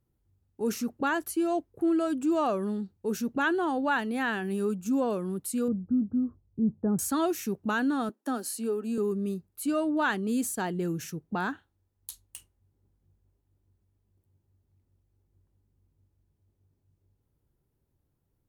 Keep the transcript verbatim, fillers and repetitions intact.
Òṣùpá tí ó kún lójú ọ̀run. Òṣùpá náà wà ní àárín ojú ọ̀run tí ó dúdú. Ìtànṣán òṣùpá náà tàn sí orí omi tí ó wà ní ìsàlẹ̀ òṣùpá.